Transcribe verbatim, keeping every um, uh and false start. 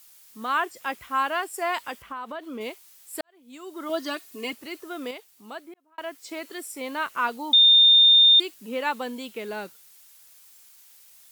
मार्च अठारह सए अठावन मे सर ह्यूग रोजक नेतृत्वमे मध्य भारत क्षेत्र सेना आगू घेराबंदी कयलक।